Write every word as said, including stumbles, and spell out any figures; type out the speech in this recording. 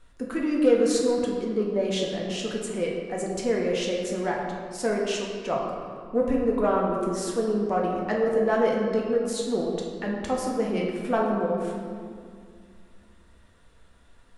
The Kudu gave a snort of indignation and shook its head, as a terrier shakes a rat, so it shook Jock, whooping the ground with his swinging body, and with another indignant snort and toss of the head flung him off.